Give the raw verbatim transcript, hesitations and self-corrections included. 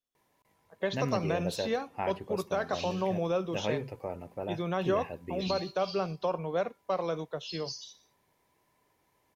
Aquesta tendència pot portar cap a un nou model docent i donar lloc a un veritable entorn obert per a l'educació.